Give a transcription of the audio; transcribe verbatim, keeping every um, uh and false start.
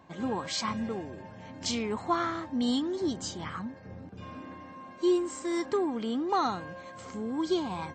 落山路，枳花明驿墙。因思杜陵梦，拂雁